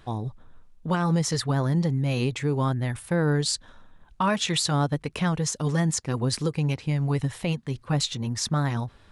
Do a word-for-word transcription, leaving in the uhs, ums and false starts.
While Missus Welland and May drew on their furs, Archer saw that the Countess Olenska was looking at him with a faintly questioning smile.